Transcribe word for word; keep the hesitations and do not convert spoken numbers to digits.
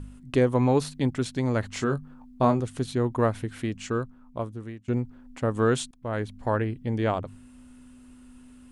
gave a most interesting lecture on the physiographic feature of the region traversed by his party in the autumn.